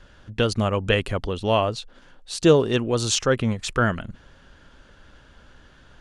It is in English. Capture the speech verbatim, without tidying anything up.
does not obey Kepler's laws, still it was a striking experiment.